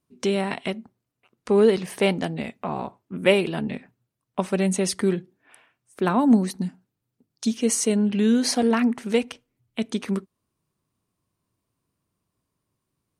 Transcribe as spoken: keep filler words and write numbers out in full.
det er, at både elefanterne og hvalerne, og for den sags skyld flagermusene, de kan sende lyde så langt væk, at de kan